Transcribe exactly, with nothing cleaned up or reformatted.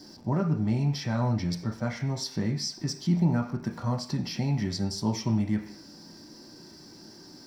One of the main challenges professionals face is keeping up with the constant changes in social media.